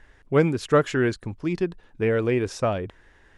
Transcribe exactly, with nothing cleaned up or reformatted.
When the structure is completed, they are laid aside.